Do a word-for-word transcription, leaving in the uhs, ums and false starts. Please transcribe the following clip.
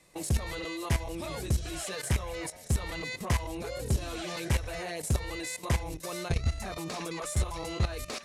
Coming along, you visibly set stones, some in the prong. I can tell you ain't never had someone this long. One night, have them humming my song like